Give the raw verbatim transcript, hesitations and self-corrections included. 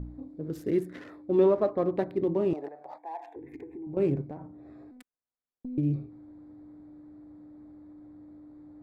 para vocês. O meu lavatório tá aqui no banheiro, ele é portátil, ele fica aqui no banheiro, tá? E